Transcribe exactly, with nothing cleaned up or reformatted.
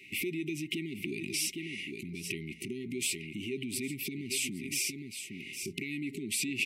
feridas e queimaduras, combater micróbios e reduzir inflamações. O Prime consiste